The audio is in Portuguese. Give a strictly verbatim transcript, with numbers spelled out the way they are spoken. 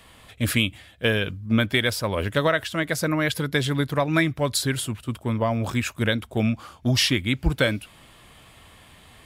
enfim, uh, manter essa lógica. Agora, a questão é que essa não é a estratégia eleitoral, nem pode ser, sobretudo quando há um risco grande como o Chega. E, portanto,